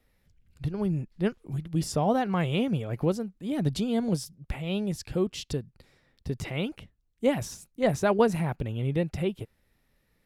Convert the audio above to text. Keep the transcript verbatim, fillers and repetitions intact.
Didn't we, didn't we, we saw that in Miami. Like, wasn't, yeah, the G M was paying his coach to, to tank? Yes, yes, that was happening, and he didn't take it.